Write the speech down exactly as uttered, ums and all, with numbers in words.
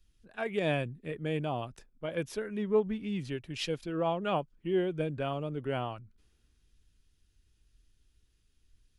Again, it may not, but it certainly will be easier to shift it around up here than down on the ground.